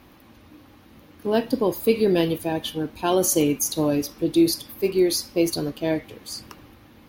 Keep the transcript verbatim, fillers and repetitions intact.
Collectible figure manufacturer Palisades Toys produced figures based on the characters.